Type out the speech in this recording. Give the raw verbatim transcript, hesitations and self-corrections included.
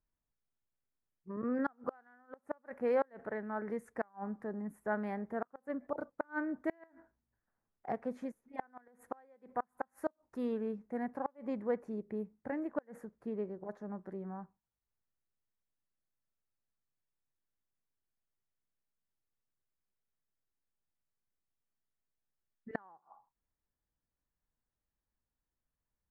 Mhmm, no, guarda, non lo so perché io le prendo al discount onestamente. La cosa importante è che ci siano le sfoglie di pasta sottili, te ne trovi di due tipi. Prendi quelle sottili che cuociono prima. No.